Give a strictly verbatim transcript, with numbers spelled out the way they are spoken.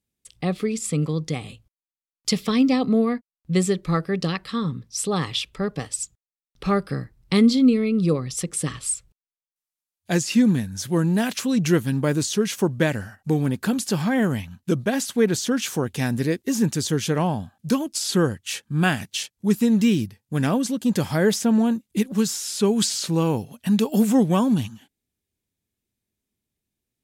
every single day. To find out more, visit parker.com slash purpose. Parker, engineering your success. As humans, we're naturally driven by the search for better. But when it comes to hiring, the best way to search for a candidate isn't to search at all. Don't search, match with Indeed. When I was looking to hire someone, it was so slow and overwhelming.